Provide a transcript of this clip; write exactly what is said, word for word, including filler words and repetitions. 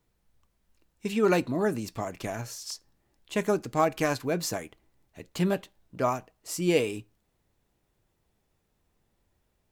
If you would like more of these podcasts, check out the podcast website at timmit dot c a.